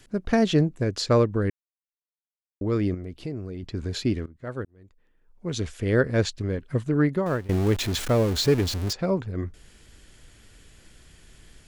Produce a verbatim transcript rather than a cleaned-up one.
The pageant that celebrated William McKinley to the seat of government was a fair estimate of the regard in which his fellow citizens held him.